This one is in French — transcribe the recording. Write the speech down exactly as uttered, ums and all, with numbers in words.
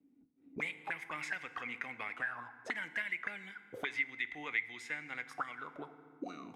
Mais quand vous pensez à votre premier compte bancaire, tu sais, dans le temps à l'école, là, vous faisiez vos dépôts avec vos scènes dans la petite enveloppe, quoi.